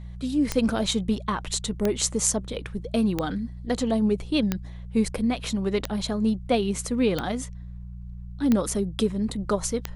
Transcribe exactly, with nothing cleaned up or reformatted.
Do you think I should be apt to broach this subject with anyone, let alone with him, whose connection with it I shall need days to realise? I'm not so given to gossip.